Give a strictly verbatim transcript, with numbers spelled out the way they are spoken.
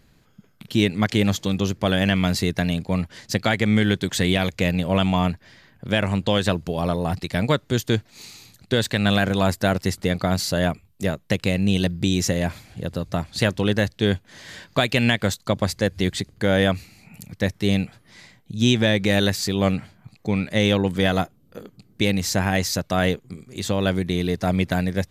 mä kiinnostuin tosi paljon enemmän siitä niin kun sen kaiken myllytyksen jälkeen niin olemaan verhon toisella puolella, että ikään kuin että pystyi työskennellä erilaisten artistien kanssa ja, ja tekemään niille biisejä. Ja tota, siellä tuli tehtyä kaiken näköistä kapasiteettiyksikköä ja tehtiin J V G:lle silloin, kun ei ollut vielä pienissä häissä tai iso levydiiliä tai mitään, niin